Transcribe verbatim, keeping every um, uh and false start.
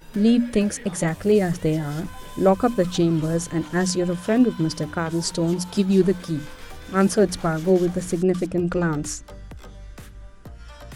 Leave things exactly as they are, lock up the chambers, and as you're a friend of Mister Cardlestone's, give you the key," answered Spargo with a significant glance.